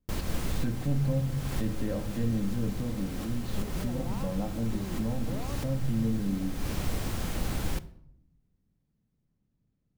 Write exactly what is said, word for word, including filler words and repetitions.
Ce canton était organisé autour de Ville-sur-Tour dans l'arrondissement de Saint-Hippolyte.